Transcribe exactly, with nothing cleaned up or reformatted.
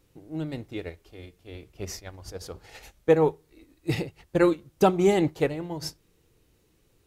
una mentira que, que, que seamos eso. Pero, pero también queremos